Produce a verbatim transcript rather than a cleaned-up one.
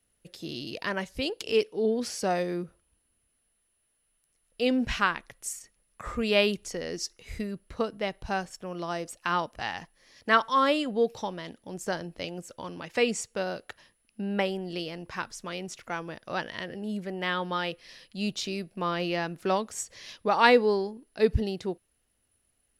key. And I think it also impacts creators who put their personal lives out there. Now, I will comment on certain things on my Facebook mainly, and perhaps my Instagram, and, and even now my YouTube, my um, vlogs, where I will openly talk